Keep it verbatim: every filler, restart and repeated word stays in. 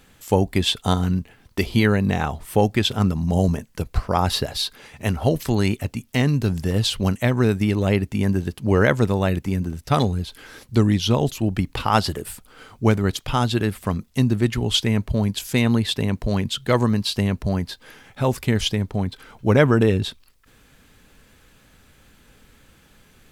Focus on the here and now. Focus on the moment, the process. And hopefully at the end of this, whenever the light at the end of the, wherever the light at the end of the tunnel is, the results will be positive. Whether it's positive from individual standpoints, family standpoints, government standpoints, healthcare standpoints, whatever it is,